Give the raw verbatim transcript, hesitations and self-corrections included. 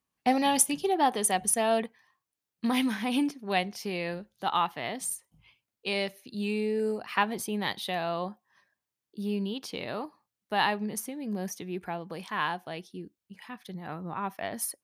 And when I was thinking about this episode, my mind went to The Office. If you haven't seen that show, you need to, but I'm assuming most of you probably have, like, you you have to know The Office.